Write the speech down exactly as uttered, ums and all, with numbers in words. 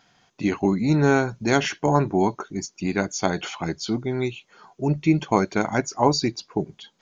Die Ruine der Spornburg ist jederzeit frei zugänglich und dient heute als Aussichtspunkt.